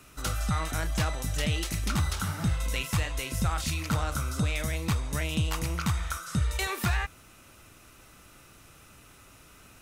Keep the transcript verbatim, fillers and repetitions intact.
was on a double date. They said they saw she wasn't wearing your ring.